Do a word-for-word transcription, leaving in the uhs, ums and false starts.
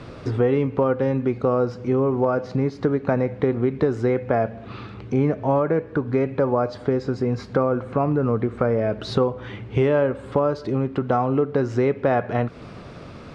It's very important because your watch needs to be connected with the Zepp app in order to get the watch faces installed from the Notify app. So here first you need to download the Zepp app, and